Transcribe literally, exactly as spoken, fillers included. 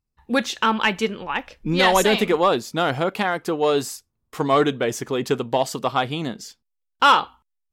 Which um I didn't like. No, yeah, I don't think it was. No, her character was promoted basically to the boss of the hyenas. Oh.